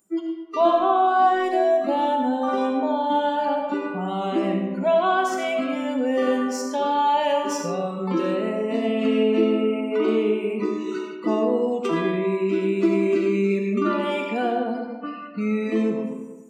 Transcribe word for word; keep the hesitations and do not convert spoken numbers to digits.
wider than a mile. I'm crossing you in style someday. Oh, dream maker, you